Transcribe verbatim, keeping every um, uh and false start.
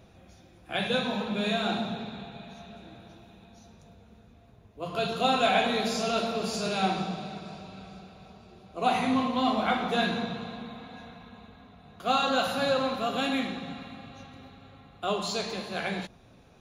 علمه البيان. وقد قال عليه الصلاة والسلام: رحم الله عبدا قال خيرا فغنم أو سكت عنه.